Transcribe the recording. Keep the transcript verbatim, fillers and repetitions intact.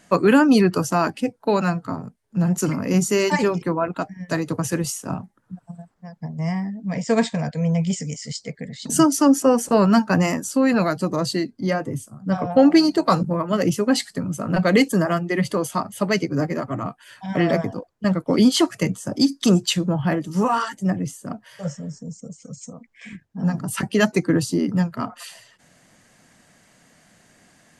裏見るとさ、結構なんか、なんつうの、衛生状はい。況悪かったりとかするしさ。なんかね、まあ、忙しくなるとみんなギスギスしてくるしね。そうそうそうそう。なんかね、そういうのがちょっと私嫌でさ。なんかコンビニあとかの方がまだ忙しくてもさ、なんか列並んでる人をさ、さばいていくだけだから、あれだけあ、ど、なんかこう飲食店ってさ、一気に注文入るとブワーってなるしさ、そうそうそうそうそうそう。なんか先立ってくるし、なんか、